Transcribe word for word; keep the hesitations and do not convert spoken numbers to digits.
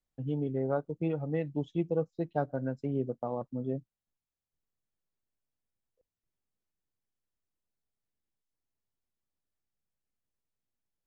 नहीं मिलेगा तो फिर हमें दूसरी तरफ से क्या करना चाहिए, ये बताओ आप मुझे।